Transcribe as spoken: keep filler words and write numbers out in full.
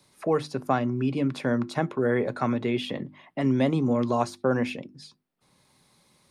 forced to find medium-term temporary accommodation, and many more lost furnishings.